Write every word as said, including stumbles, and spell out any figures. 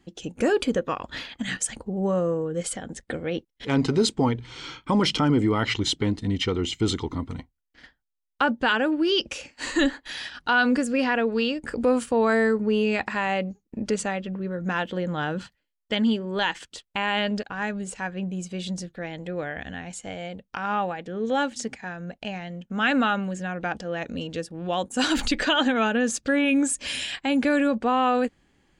I could go to the ball. And I was like, whoa, this sounds great. And to this point, how much time have you actually spent in each other's physical company? About a week, um, because we had a week before we had decided we were madly in love. Then he left, and I was having these visions of grandeur, and I said, oh, I'd love to come. And my mom was not about to let me just waltz off to Colorado Springs and go to a ball.